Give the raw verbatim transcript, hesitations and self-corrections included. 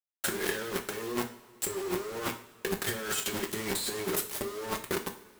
To air, aim, for war, and perish to regain sing of war.